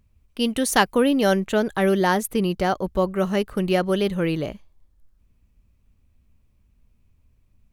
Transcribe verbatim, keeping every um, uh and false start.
কিন্তু চাকৰি নিয়ন্ত্ৰণ আৰু লাজ তিনিটা উপগ্ৰহই খুন্দিয়াবলে ধৰিলে